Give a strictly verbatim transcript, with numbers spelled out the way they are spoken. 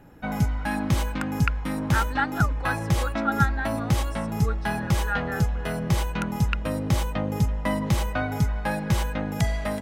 Abla nye ŋkɔ si wotsɔ la na nyɔnu siwo dzi le bla ɖa.